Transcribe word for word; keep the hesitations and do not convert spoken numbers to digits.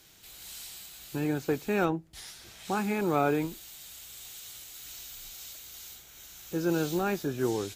Now you're going to say, Tim, my handwriting isn't as nice as yours.